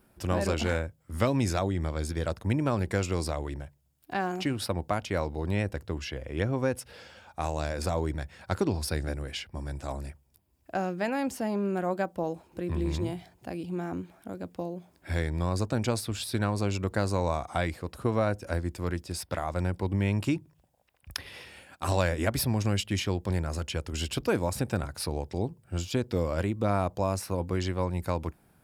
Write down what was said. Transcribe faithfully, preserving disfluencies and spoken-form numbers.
To naozaj, že veľmi zaujímavé zvieratko. Minimálne každého zaujíme. Áno. Či už sa mu páči alebo nie, tak to už je jeho vec, ale zaujíme. Ako dlho sa im venuješ momentálne? Uh, venujem sa im rok a pol približne, mm-hmm. tak ich mám rok a pol. Hej, no a za ten čas už si naozaj dokázala aj ich odchovať, aj vytvoriť tie správené podmienky. Ale ja by som možno ešte išiel úplne na začiatok, že čo to je vlastne ten axolotl? Že je to ryba, plás, obojživelník alebo